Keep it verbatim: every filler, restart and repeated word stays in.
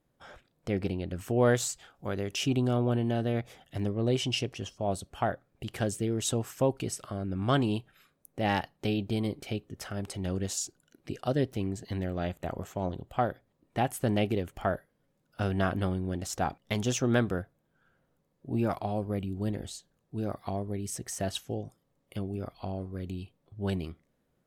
they're getting a divorce or they're cheating on one another, and the relationship just falls apart because they were so focused on the money that they didn't take the time to notice the other things in their life that were falling apart. That's the negative part of not knowing when to stop. And just remember, we are already winners. We are already successful, and we are already winning.